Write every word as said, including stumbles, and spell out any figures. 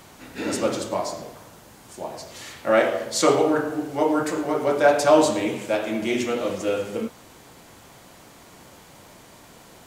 as much as possible. Flies. All right. So what we're what we're what, what that tells me, that engagement of the the